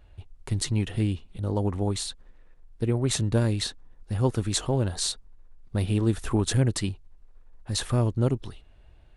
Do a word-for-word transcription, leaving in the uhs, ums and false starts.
continued he in a lowered voice, that in recent days the health of His Holiness, may he live through eternity, has failed notably.